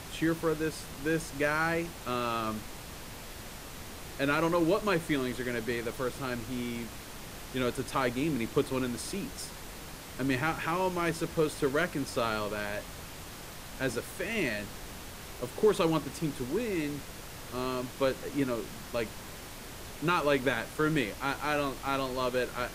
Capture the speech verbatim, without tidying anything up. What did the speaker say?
cheer for this this guy. Um, and I don't know what my feelings are going to be the first time he, you know, it's a tie game and he puts one in the seats. I mean, how, how am I supposed to reconcile that as a fan? Of course I want the team to win, um, but, you know, like, not like that for me. I, I don't I don't love it. I,